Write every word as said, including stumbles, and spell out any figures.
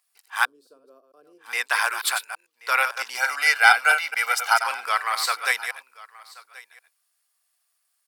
हामीसँग अनेक नेताहरू छन्, तर तिनीहरूले राम्ररी व्यवस्थापन गर्न सक्दैनन्।